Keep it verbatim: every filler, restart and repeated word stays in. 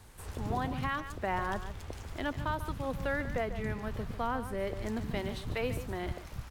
one half bath, and a possible third bedroom with a closet in the finished basement.